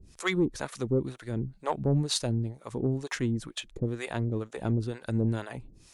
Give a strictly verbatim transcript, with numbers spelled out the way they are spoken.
Three weeks after the work was begun, not one was standing of all the trees which had covered the angle of the Amazon and the Nanay.